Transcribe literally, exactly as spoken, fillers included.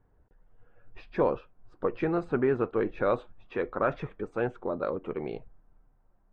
Що ж, спочине собі за той час, ще кращих пісень складе у тюрмі.